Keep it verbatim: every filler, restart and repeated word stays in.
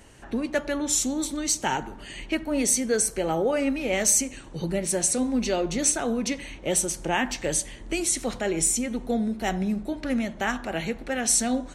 gratuita pelo SUS no estado. Reconhecidas pela O M S, Organização Mundial de Saúde, essas práticas têm se fortalecido como um caminho complementar para a recuperação